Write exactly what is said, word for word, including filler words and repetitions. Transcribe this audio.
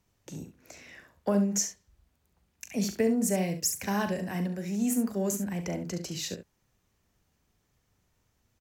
Und ich bin selbst gerade in einem riesengroßen Identity-Shift.